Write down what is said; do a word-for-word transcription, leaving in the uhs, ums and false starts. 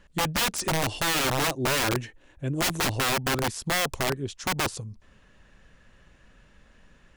Your debts in the whole are not large, and of the whole but a small part is troublesome.